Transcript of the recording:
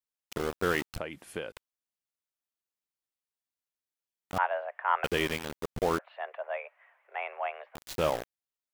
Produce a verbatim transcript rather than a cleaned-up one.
They're a very tight fit. Not as accommodating as the ports into the main wings themselves.